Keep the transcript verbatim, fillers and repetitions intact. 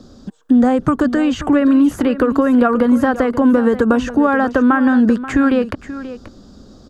Ndaj për këtë ish kryeministri kërkoi nga Organizata e Kombeve të Bashkuara të marrë në mbikëqyrje